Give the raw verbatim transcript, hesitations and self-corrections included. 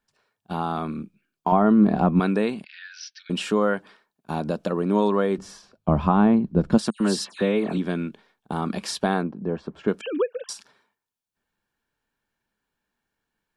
um, arm of Monday is to ensure uh, that the renewal rates are high, that customers stay and even um, expand their subscription with us.